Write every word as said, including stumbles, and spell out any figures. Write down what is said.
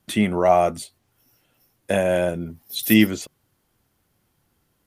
rods. And Steve is